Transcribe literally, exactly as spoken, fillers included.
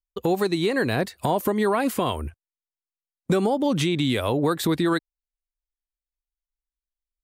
over the internet, all from your iPhone. The mobile G D O works with your